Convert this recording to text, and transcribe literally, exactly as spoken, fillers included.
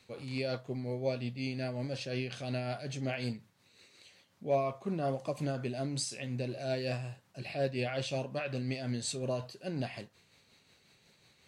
وإياكم ووالدينا ومشايخنا أجمعين. وكنا وقفنا بالأمس عند الآية الحادية عشر بعد المئة من سورة النحل.